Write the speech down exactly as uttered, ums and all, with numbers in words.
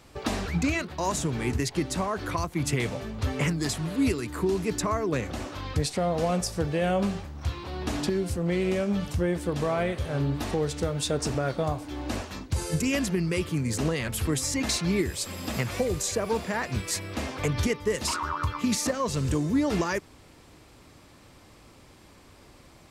Dan also made this guitar coffee table and this really cool guitar lamp. We strum it once for dim, two for medium, three for bright, and four strum shuts it back off. Dan's been making these lamps for six years and holds several patents. And get this, he sells them to real live